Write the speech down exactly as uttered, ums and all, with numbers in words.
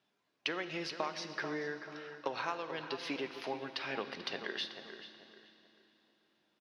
During his boxing career, O'Halloran defeated former title contenders